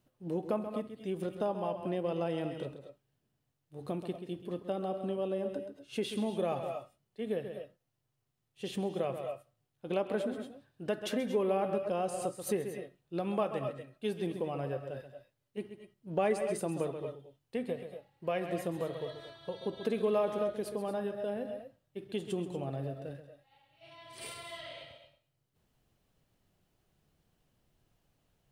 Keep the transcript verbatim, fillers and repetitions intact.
भूकंप की तीव्रता मापने वाला यंत्र, भूकंप की तीव्रता नापने वाला यंत्र सिस्मोग्राफ, ठीक है, सिस्मोग्राफ। अगला प्रश्न, दक्षिणी गोलार्ध का सबसे लंबा दिन किस दिन को माना जाता है? बाईस दिसंबर को, ठीक है, बाईस दिसंबर को। और उत्तरी गोलार्ध का किसको माना जाता है? इक्कीस जून को माना जाता है।